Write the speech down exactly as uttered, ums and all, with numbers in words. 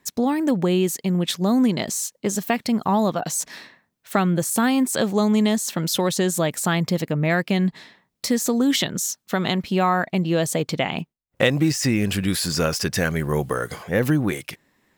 exploring the ways in which loneliness is affecting all of us, from the science of loneliness from sources like Scientific American to solutions from N P R and U S A Today. N B C introduces us to Tammy Roberg every week.